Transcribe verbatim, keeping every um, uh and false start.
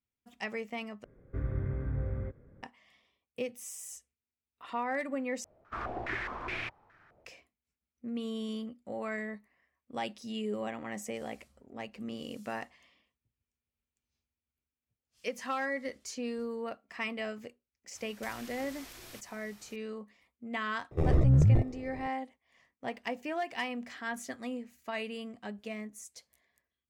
everything of the it's hard when you're me or like you. I don't want to say like like me, but it's hard to kind of stay grounded. It's hard to not let things get into your head. Like, I feel like I am constantly fighting against